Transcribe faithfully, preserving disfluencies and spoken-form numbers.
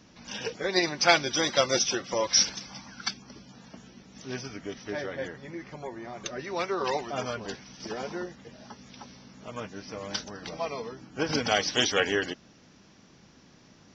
There ain't even time to drink on this trip, folks. This is a good fish hey, right hey, here. You need to come over yonder. Are you under or over? I'm under. Way? You're under? Okay. I'm under, so I ain't worried about it. Come on over. This is a nice fish right here, dude.